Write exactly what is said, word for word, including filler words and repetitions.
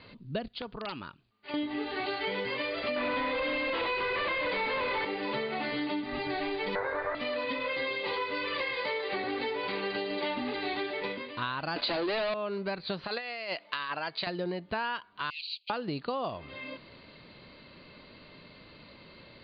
Bertso Programa. Arratsaldeon bertsozale, arratsaldeon eta aspaldiko.